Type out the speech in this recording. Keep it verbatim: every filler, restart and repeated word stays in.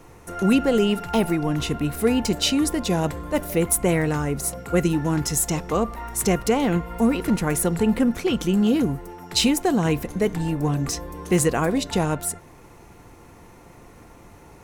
We believe everyone should be free to choose the job that fits their lives. Whether you want to step up, step down, or even try something completely new. Choose the life that you want. Visit Irish Jobs